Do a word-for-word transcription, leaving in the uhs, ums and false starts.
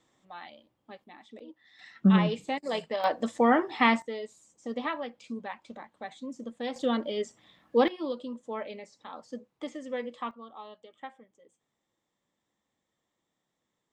my like matchmate. Mm-hmm. I sent like the the forum has this, so they have like two back-to-back questions. So the first one is, what are you looking for in a spouse? So this is where they talk about all of their preferences.